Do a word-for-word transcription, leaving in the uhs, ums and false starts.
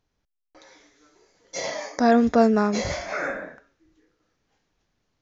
паром панам